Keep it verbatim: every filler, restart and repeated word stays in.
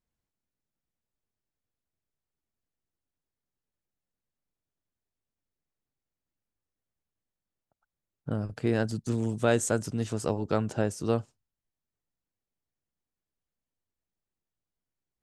Ah, okay, also du weißt also nicht, was arrogant heißt, oder?